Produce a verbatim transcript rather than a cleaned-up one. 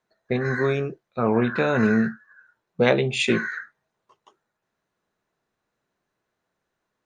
Penguin, a returning whaling ship.